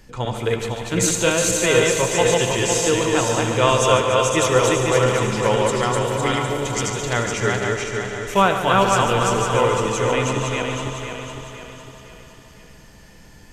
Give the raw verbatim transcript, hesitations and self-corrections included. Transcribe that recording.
Conflict and stirs fears for hostages still held in Gaza as Israel waging controls around three quarters of the territory. five thousand local authorities remain on the